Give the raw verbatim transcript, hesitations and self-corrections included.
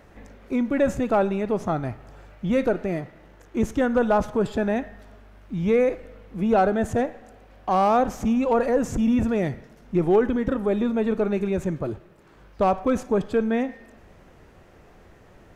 Impedance निकालनी है तो आसान है, ये करते हैं। इसके अंदर लास्ट क्वेश्चन है, ये वी आर एम एस है, आर सी और एल सीरीज में है, ये वोल्ट मीटर वैल्यूज मेजर करने के लिए सिंपल। तो आपको इस क्वेश्चन में